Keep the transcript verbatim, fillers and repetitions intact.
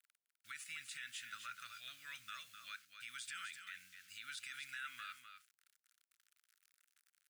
with the intention to let the whole world know what he was doing, and he was giving them a